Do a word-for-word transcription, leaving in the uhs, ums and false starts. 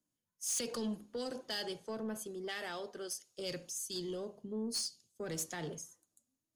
Se comporta de forma similar a otros "Herpsilochmus" forestales.